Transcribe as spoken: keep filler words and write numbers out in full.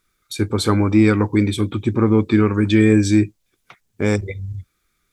se possiamo dirlo, quindi sono tutti prodotti norvegesi. eh,